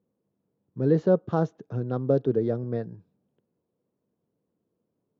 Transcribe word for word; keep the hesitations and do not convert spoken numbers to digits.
Melissa passed her number to the young man.